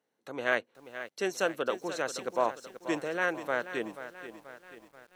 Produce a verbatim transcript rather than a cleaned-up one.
tháng mười hai trên sân vận động quốc gia Singapore, tuyển Thái Lan và tuyển